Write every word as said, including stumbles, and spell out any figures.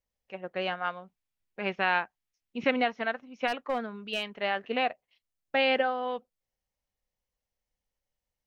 que es lo que llamamos, pues esa inseminación artificial con un vientre de alquiler. Pero